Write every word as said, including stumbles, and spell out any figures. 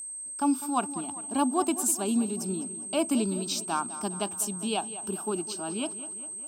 Комфортнее работать со своими людьми. Это ли не мечта, когда к тебе приходит человек